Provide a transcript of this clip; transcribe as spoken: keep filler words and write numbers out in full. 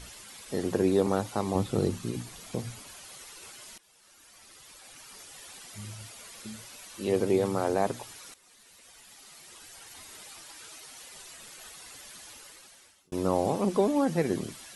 el río más famoso de Egipto y el río más largo. No, ¿cómo va a ser el mismo?